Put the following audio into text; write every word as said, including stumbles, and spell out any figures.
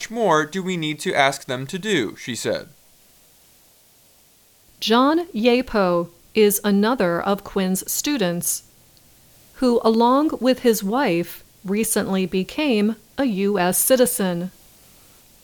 more do we need to ask them to do? She said. John Yapo is another of Quinn's students, who, along with his wife, recently became a U S citizen.